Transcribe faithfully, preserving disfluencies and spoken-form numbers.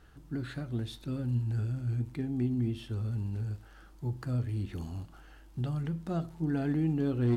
Le Charleston, que minuit sonne au carillon, dans le parc où la lune